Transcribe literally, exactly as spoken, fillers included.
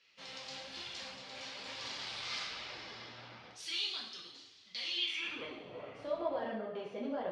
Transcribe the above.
శ్రీమంతుడు daily serial సోమవారం నుండి శనివారం